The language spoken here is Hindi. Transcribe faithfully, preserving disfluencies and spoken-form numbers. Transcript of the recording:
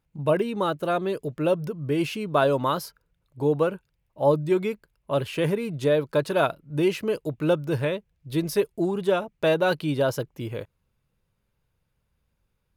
बड़ी मात्रा में उपलब्ध बेशी बायोमास, गोबर, औद्योगिक और शहरी जैव कचरा देश में उपलब्ध है जिनसे ऊर्जा पैदा की जा सकती है।